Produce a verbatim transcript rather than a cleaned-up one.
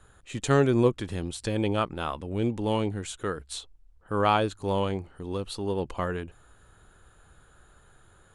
She turned and looked at him, standing up now, the wind blowing her skirts, her eyes glowing, her lips a little parted.